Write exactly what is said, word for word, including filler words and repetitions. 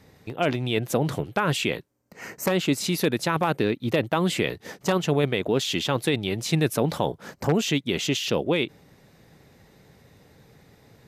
二零二零年总统大选。三十七岁的加巴德一旦当选，将成为美国史上最年轻的总统，同时也是首位